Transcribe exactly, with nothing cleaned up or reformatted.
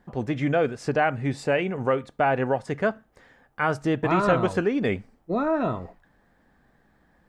Did you know that Saddam Hussein wrote bad erotica, as did Benito wow. Mussolini? Wow.